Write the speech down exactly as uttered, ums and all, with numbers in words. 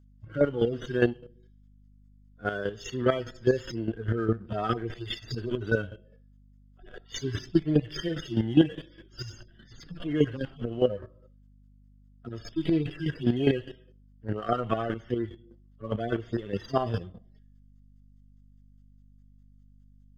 incredible incident. Uh, she writes this in her biography. She says it was a, she was speaking at church in Munich. Speaking years after the war. I was speaking at church in Munich in her autobiography, autobiography, and I saw him.